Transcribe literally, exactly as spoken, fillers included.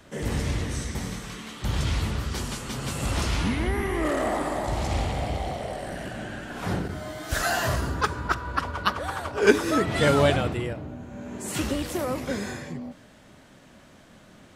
Qué bueno, tío.